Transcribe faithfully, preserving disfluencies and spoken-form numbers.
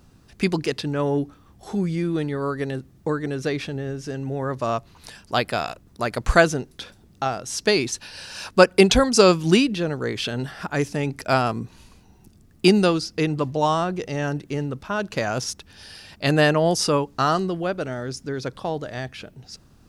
People get to know who you and your organi- organization is in more of a like a like a present uh, space. But in terms of lead generation, I think um, in those in the blog and in the podcast, and then also on the webinars, there's a call to action.